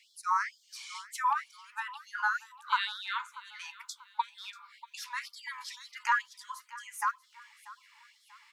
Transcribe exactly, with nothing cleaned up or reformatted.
Join, join when you like an earphone legt. Ich möchte nämlich heute gar nicht so viel dir sagen.